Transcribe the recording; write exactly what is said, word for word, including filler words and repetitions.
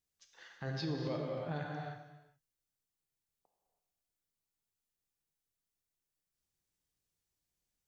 هنشوف بقى آه.